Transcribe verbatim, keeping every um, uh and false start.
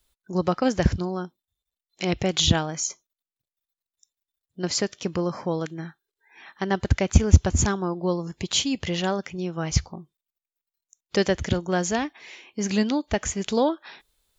Глубоко вздохнула и опять сжалась. Но все-таки было холодно. Она подкатилась под самую голову печи и прижала к ней Ваську. Тот открыл глаза и взглянул так светло,